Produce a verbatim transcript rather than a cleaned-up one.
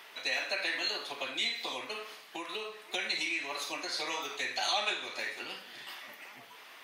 ಮತ್ತೆ ಅಂಥ ಟೈಮಲ್ಲಿ ಒಂದು ಸ್ವಲ್ಪ ನೀರು ತೊಗೊಂಡು ಕುಡಿದು ಕಣ್ಣು ಹೀಗೆ ಒರೆಸ್ಕೊಂಡ್ರೆ ಸರೋಗುತ್ತೆ ಅಂತ ಆಮೇಲೆ ಗೊತ್ತಾಯ್ತಲ್ಲ.